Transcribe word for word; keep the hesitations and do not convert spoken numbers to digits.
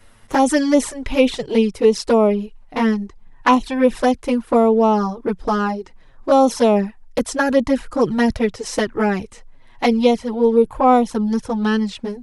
Townsend listened patiently to his story and, after reflecting for a while, replied, "Well, sir, it's not a difficult matter to set right, and yet it will require some little management.